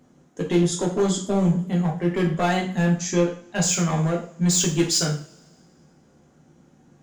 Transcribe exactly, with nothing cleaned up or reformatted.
The telescope was owned and operated by an amateur astronomer, Mister Gibson.